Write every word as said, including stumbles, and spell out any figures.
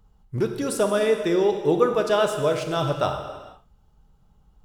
મૃત્યુ સમયે તેઓ ઓગણપચાસ વર્ષના હતા.